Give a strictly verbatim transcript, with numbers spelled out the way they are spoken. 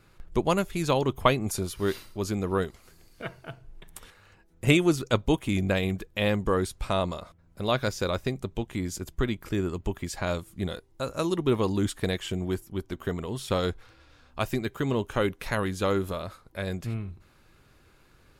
but one of his old acquaintances were, was in the room. He was a bookie named Ambrose Palmer. And like I said, I think the bookies, it's pretty clear that the bookies have, you know, a, a little bit of a loose connection with, with the criminals. So I think the criminal code carries over. And mm.